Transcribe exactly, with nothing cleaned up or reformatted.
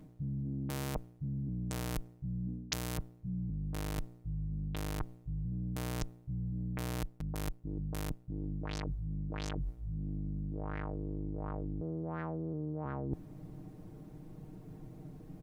Wow, wow, wow, wow.